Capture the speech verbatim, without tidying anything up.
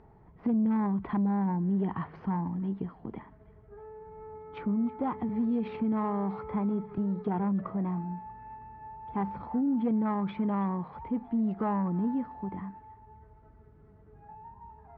ز ناتمامی افسانه خودم. چون دعوی شناختن دیگران کنم که از خوی ناشناخته بیگانه خودم.